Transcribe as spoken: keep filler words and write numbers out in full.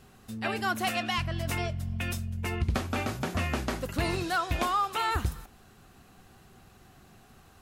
And we're gonna take it back a little bit. The clean up woman.